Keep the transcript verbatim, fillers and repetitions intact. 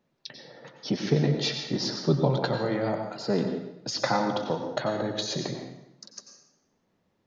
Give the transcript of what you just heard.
He finished his football career as a scout for Cardiff City.